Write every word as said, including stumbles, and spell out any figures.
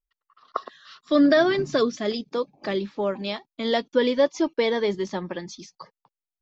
Fundado en Sausalito, California, en la actualidad se opera desde San Francisco.